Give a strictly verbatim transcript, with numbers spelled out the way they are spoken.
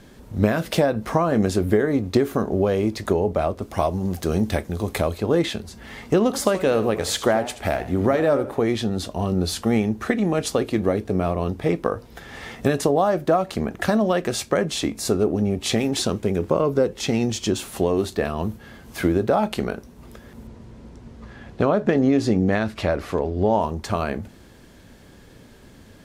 MathCAD Prime is a very different way to go about the problem of doing technical calculations. It looks like a, like a scratch pad. You write out equations on the screen pretty much like you'd write them out on paper. And it's a live document, kind of like a spreadsheet, so that when you change something above, that change just flows down through the document. Now, I've been using MathCAD for a long time.